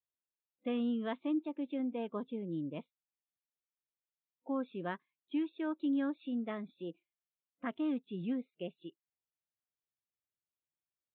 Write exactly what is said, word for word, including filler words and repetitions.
定員は先着順でごじゅうにんです。講師は中小企業診断士、竹内祐介氏。